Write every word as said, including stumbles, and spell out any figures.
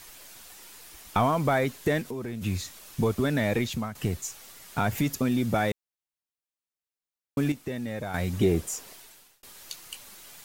I wan buy ten oranges, but when I reach market, I fit only buy only ten naira I get.